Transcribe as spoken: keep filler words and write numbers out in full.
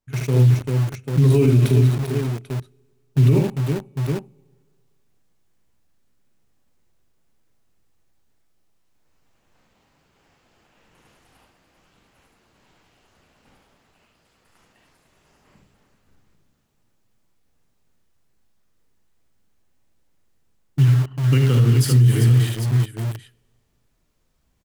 Gestorben, gestorben, gestorben. Sowieso tot, sowieso tot. Und du? Und du? Und du? Bringt dann ziemlich wenig, ziemlich wenig.